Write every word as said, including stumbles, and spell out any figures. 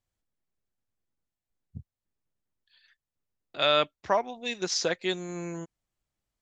Uh, probably the second